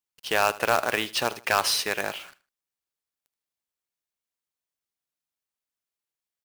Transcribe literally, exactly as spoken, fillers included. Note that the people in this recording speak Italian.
Psichiatra Richard Cassirer